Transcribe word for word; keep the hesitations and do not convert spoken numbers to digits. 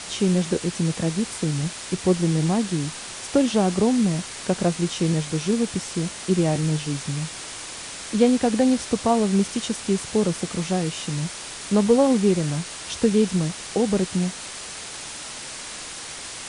Различие между этими традициями и подлинной магией столь же огромное, как различие между живописью и реальной жизнью. Я никогда не вступала в мистические споры с окружающими, но была уверена, что ведьмы – оборотни,